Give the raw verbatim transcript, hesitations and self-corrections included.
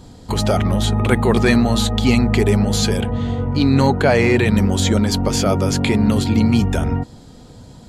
Acostarnos, recordemos quién queremos ser y no caer en emociones pasadas que nos limitan.